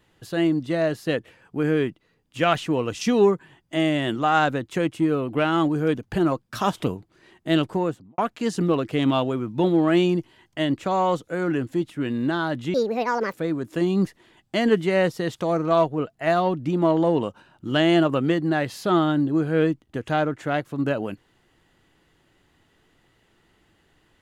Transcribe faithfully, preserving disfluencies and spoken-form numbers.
The same jazz set, we heard Joshua LaSure, and live at Churchill Ground, we heard the Pentecostal. And, of course, Marcus Miller came our way with Boomerang, and Charles Early featuring Najee. We heard all of my favorite things. And the jazz set started off with Al Di Meola, Land of the Midnight Sun. We heard the title track from that one.